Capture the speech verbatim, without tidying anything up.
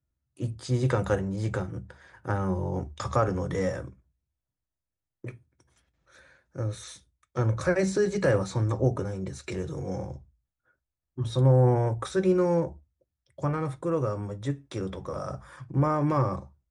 いちじかんからにじかん、あの、かかるので、あの、すあの回数自体はそんな多くないんですけれども、その薬の粉の袋がまあじゅっキロとか、まあまあ、